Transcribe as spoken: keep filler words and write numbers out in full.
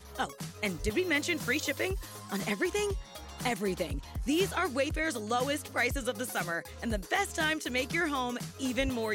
Oh, and did we mention free shipping on everything? Everything. These are Wayfair's lowest prices of the summer and the best time to make your home even more